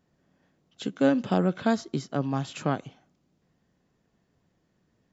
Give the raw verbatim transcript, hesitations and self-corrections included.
Chicken Paprikas is a must try